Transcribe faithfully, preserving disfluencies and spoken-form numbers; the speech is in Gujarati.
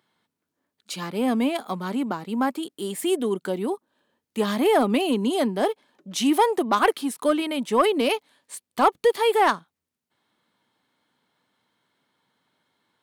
જ્યારે અમે અમારી બારીમાંથી એસી દૂર કર્યું ત્યારે અમે એની અંદર જીવંત બાળ ખિસકોલીને જોઈને સ્તબ્ધ થઈ ગયા.